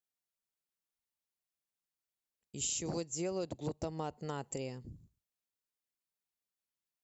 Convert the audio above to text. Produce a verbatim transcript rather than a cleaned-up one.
из чего делают глутамат натрия